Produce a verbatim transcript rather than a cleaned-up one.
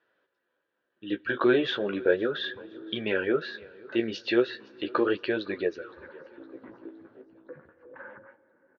Les plus connus sont Libanios, Himérios, Thémistios et Korikos de Gaza.